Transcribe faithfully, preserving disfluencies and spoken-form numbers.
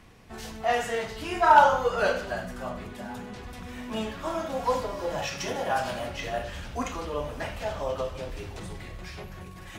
Ez egy kiváló ötlet, kapitány. Mint haladó gondolkodású general manager, úgy gondolom, hogy meg kell hallgatni a tékozók javaslatait.